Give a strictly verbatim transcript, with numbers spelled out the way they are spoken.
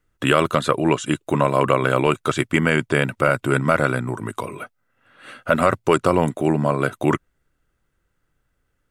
jalkansa ulos ikkunalaudalle ja loikkasi pimeyteen päätyen märälle nurmikolle. Hän harppoi talon kulmalle, kur...